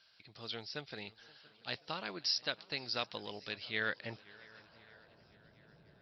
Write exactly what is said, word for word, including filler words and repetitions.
Composer and Symphony. I thought I would step things up a little bit here and